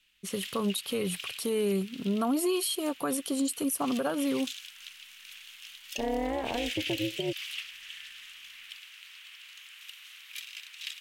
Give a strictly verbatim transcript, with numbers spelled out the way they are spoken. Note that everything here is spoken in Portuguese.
Isso é de pão de queijo, porque não existe, é coisa que a gente tem só no Brasil. É, aí fica difícil.